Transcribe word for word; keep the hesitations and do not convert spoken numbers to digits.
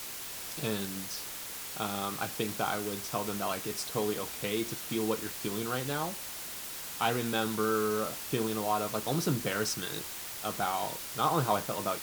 And um, I think that I would tell them that like it's totally okay to feel what you're feeling right now. I remember feeling a lot of like almost embarrassment about not only how I felt about